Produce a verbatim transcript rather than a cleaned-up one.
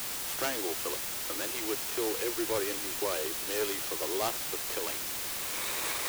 strangle Philip, and then he would kill everybody in his way merely for the lust of killing.